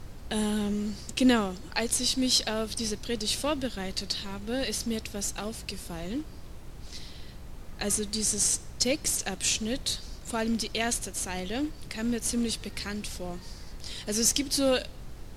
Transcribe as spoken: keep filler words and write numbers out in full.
Ähm, genau, als ich mich auf diese Predigt vorbereitet habe, ist mir etwas aufgefallen. Also dieses Textabschnitt, vor allem die erste Zeile, kam mir ziemlich bekannt vor. Also es gibt so